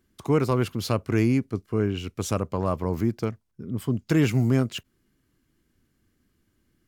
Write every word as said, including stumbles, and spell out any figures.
de cor, talvez começar por aí, para depois passar a palavra ao Vítor. No fundo, três momentos